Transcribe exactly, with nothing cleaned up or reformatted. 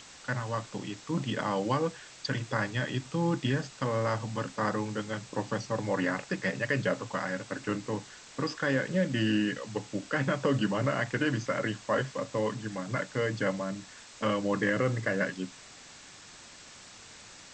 Karena waktu itu di awal ceritanya itu dia setelah bertarung dengan Profesor Moriarty kayaknya kan jatuh ke air terjun tuh. Terus kayaknya dibekukan atau gimana akhirnya bisa revive atau gimana ke zaman eh, modern kayak gitu.